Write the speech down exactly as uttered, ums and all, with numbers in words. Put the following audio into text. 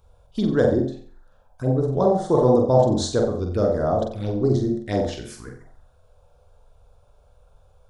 He read it, and with one foot on the bottom step of the dugout, I waited anxiously.